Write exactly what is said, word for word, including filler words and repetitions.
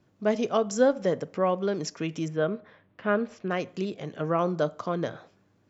but he observed that the problem is criticism comes nightly and around the corner